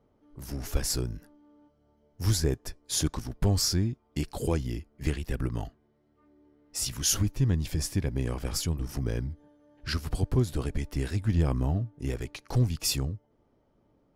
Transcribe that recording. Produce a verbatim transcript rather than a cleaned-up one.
vous façonne. Vous êtes ce que vous pensez et croyez véritablement. Si vous souhaitez manifester la meilleure version de vous-même, je vous propose de répéter régulièrement et avec conviction